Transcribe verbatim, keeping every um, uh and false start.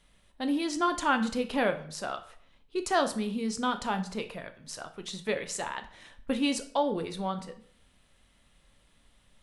And he has not time to take care of himself. He tells me he has not time to take care of himself, which is very sad, but he is always wanted.